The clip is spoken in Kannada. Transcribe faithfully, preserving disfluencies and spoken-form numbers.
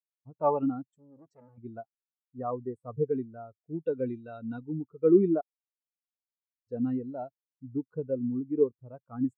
ವಾತಾವರಣ ಚೂರು ಚೆನ್ನಾಗಿಲ್ಲ. ಯಾವುದೇ ಸಭೆಗಳಿಲ್ಲ, ಕೂಟಗಳಿಲ್ಲ, ನಗುಮುಖಗಳೂ ಇಲ್ಲ. ಜನ ಎಲ್ಲ ದುಃಖದಲ್ಲಿ ಮುಳುಗಿರೋರ್ ಥರ ಕಾಣಿಸ್ತಾರೆ.